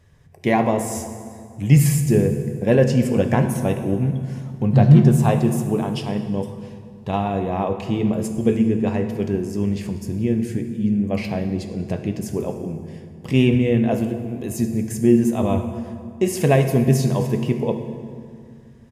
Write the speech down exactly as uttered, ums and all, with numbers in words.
Gerbers Liste relativ oder ganz weit oben. Und da mhm. geht es halt jetzt wohl anscheinend noch, da, ja, okay, das Oberligagehalt würde so nicht funktionieren für ihn wahrscheinlich. Und da geht es wohl auch um Prämien. Also es ist nichts Wildes, aber ist vielleicht so ein bisschen auf der Kippe, ob